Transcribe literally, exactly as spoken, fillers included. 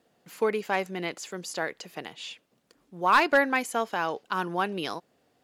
forty-five minutes from start to finish. Why burn myself out on one meal